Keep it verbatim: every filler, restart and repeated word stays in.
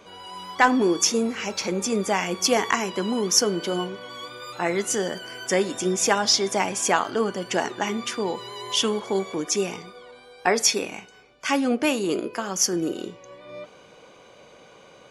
当母亲还沉浸在眷爱的目送中，儿子则已经消失在小路的转弯处，疏忽不见，而且他用背影告诉你，